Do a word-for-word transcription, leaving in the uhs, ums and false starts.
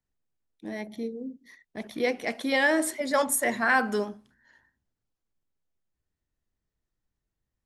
É, aqui, aqui, aqui, aqui é essa região do Cerrado.